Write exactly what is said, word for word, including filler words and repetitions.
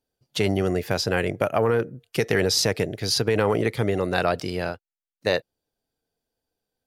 genuinely fascinating. But I want to get there in a second because, Sabina, I want you to come in on that idea that